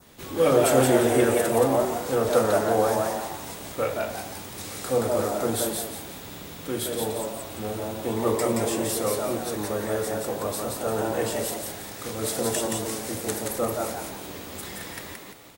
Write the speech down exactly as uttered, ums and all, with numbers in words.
Well, I suppose he was ahead of time, and I don't know why, but kind of got a boost, boost of, you know, being real keen this year, so I went to my house and got my stuff done, and actually got those finishing before I've done.